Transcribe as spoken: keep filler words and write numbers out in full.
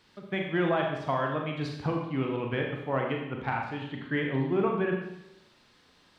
I think real life is hard. Let me just poke you a little bit before I get to the passage to create a little bit of